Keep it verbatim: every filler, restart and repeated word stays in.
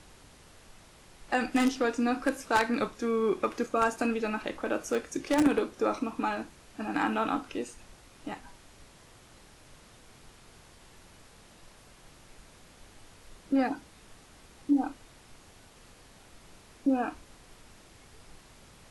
Ähm, nein, ich wollte noch kurz fragen, ob du, ob du vorhast, dann wieder nach Ecuador zurückzukehren oder ob du auch nochmal an einen anderen Ort gehst. Ja. Ja, ja, ja.